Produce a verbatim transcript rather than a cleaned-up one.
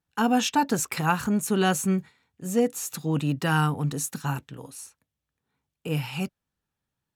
Aber statt es krachen zu lassen, sitzt Rudi da und ist ratlos. Er hätte